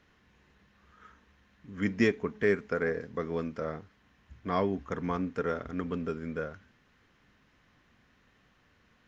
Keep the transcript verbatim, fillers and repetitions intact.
ವಿದ್ಯೆ ಕೊಟ್ಟೇ ಇರ್ತಾರೆ ಭಗವಂತ. ನಾವು ಕರ್ಮಾಂತರ ಅನುಬಂಧದಿಂದ